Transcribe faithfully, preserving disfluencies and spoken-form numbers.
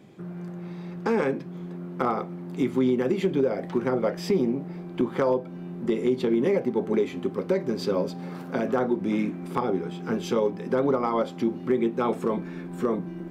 And uh, if we, in addition to that, could have a vaccine to help the H I V negative population to protect themselves, uh, that would be fabulous. And so that would allow us to bring it down from, from